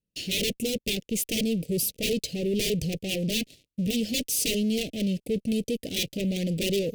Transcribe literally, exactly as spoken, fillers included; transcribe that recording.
भारतले पाकिस्तानी घुसपैठहरूलाई धपाउन बृहत सैन्य अनि कूटनीतिक आक्रमण गर्यो।